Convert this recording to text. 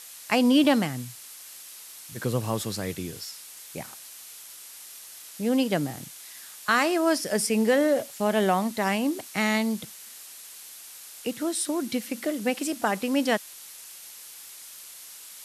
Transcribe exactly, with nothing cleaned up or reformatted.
I need a man. because of how society is. Yeah, you need a man. I was a single for a long time and it was so difficult. मैं किसी party में जा